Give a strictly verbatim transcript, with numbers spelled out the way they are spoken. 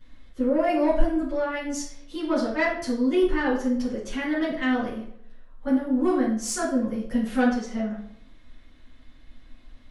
Throwing open the blinds, he was about to leap out into the tenement alley when a woman suddenly confronted him.